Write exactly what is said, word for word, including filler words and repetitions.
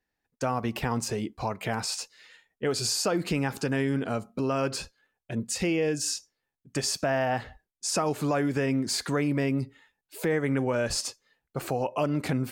Derby County podcast. It was a soaking afternoon of blood and tears, despair, self-loathing, screaming, fearing the worst, before unconfessed